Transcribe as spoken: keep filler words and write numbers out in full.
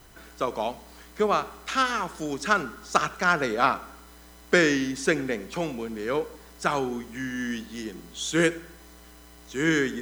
就講佢話他父親撒迦利亞被聖靈充滿了，就預言說主